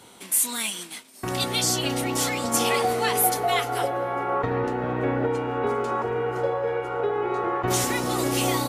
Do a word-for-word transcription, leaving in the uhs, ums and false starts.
Slain. Initiate retreat. Request backup. Triple kill.